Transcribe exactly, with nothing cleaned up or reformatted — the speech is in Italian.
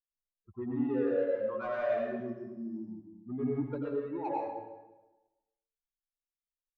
Quindi eh, non è niente di, non mi risulta niente di nuovo.